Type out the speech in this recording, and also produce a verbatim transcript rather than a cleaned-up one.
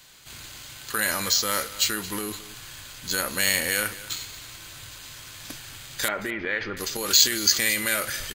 Print on the side, True Blue, Jumpman Air. Caught these actually before the shoes came out.